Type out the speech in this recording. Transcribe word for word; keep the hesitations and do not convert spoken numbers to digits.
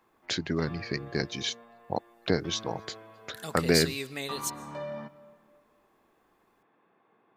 to do anything. They're just, well, they're just not. Okay, and then, so you've made it.